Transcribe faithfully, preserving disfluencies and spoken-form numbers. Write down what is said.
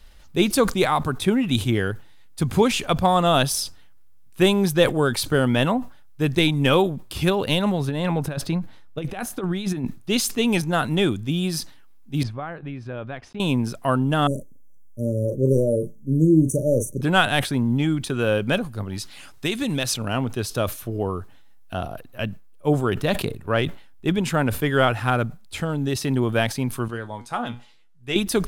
They took the opportunity here to push upon us things that were experimental, that they know kill animals in animal testing. Like, that's the reason this thing is not new. These these vir- these uh, vaccines are not uh, they're new to us, but they're not actually new to the medical companies. They've been messing around with this stuff for uh, a, over a decade, right? They've been trying to figure out how to turn this into a vaccine for a very long time. They took